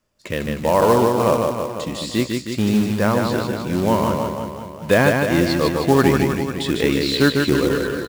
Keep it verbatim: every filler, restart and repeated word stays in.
can borrow up to sixteen thousand yuan. That is according to a circular